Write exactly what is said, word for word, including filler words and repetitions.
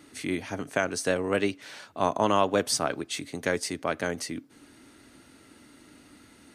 if you haven't found us there already, are on our website, which you can go to by going to